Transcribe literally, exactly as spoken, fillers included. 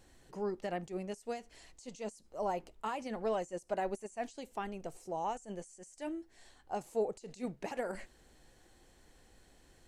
group that I'm doing this with to just like, I didn't realize this, but I was essentially finding the flaws in the system uh, for to do better.